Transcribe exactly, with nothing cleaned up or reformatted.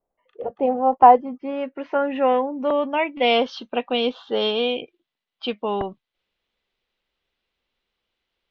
Eu tenho vontade de ir pro São João do Nordeste pra conhecer, tipo,